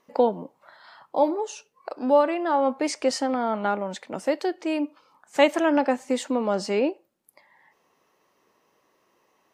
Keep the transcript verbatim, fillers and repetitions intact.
δικό μου. Όμως μπορεί να πεις και σε έναν άλλον σκηνοθέτη ότι θα ήθελα να καθίσουμε μαζί